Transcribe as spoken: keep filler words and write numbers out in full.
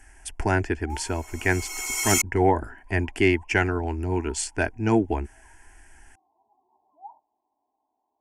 planted himself against the front door and gave general notice that no one